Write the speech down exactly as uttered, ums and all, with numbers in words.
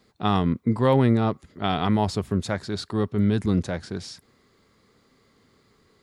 Um, growing up, uh, I'm also from Texas, grew up in Midland, Texas.